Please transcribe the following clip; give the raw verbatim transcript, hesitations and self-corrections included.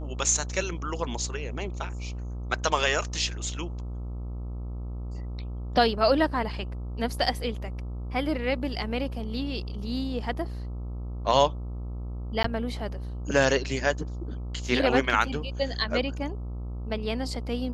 وبس هتكلم باللغه المصريه، ما ينفعش. ما انت ما غيرتش الاسلوب. طيب هقولك على حاجة نفس أسئلتك. هل الراب الأمريكان ليه ليه هدف؟ اه. لا ملوش هدف. لا، ليه هدف في كتير قوي رابات من كتير عنده. جدا أمريكان مليانة شتايم